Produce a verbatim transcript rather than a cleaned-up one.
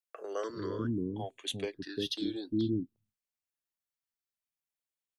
alumni, or prospective students.